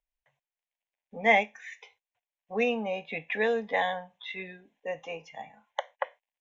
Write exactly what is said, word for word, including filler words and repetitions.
Next, we need to drill down to the detail.